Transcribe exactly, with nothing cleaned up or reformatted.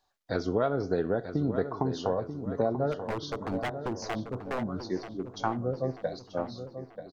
As well as directing well the as concert, directing Deller also conducted some performances with chamber orchestras.